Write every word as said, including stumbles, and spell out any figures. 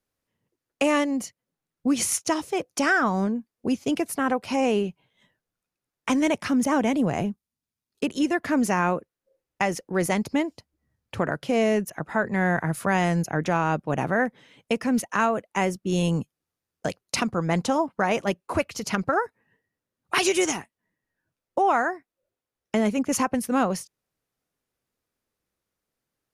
And we stuff it down. We think it's not okay. And then it comes out anyway. It either comes out as resentment toward our kids, our partner, our friends, our job, whatever. It comes out as being like temperamental, right? Like quick to temper. Why'd you do that? Or, and I think this happens the most,